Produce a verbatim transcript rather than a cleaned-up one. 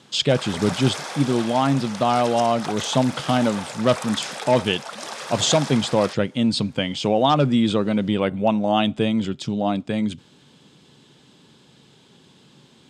sketches, but just either lines of dialogue or some kind of reference of it, of something Star Trek in some things. So a lot of these are going to be like one-line things or two-line things.